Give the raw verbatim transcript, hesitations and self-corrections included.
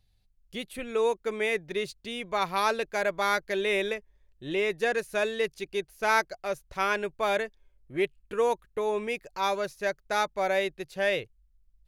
किछु लोकमे दृष्टि बहाल करबाक लेल लेजर शल्य चिकित्साक स्थानपर विट्रोक्टोमीक आवश्यकता पड़ैत छै।